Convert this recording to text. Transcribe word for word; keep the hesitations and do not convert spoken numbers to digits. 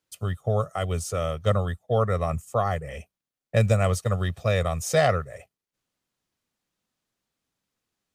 to record. I was uh, going to record it on Friday, and then I was going to replay it on Saturday.